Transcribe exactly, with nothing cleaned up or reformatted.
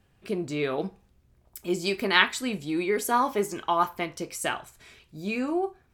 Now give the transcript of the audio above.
you can do is you can actually view yourself as an authentic self. You